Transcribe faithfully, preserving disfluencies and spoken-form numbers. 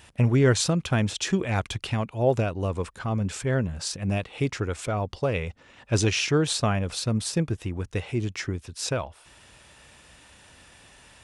and we are sometimes too apt to count all that love of common fairness and that hatred of foul play as a sure sign of some sympathy with the hated truth itself.